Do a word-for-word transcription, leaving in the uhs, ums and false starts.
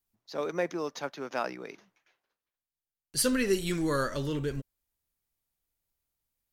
So it might be a little tough to evaluate. Somebody that you were a little bit more